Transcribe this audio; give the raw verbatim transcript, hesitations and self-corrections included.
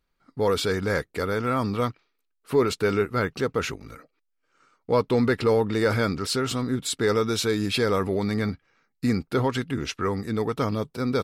vare sig läkare eller andra, föreställer verkliga personer, och att de beklagliga händelser som utspelade sig i källarvåningen inte har sitt ursprung i något annat än detta.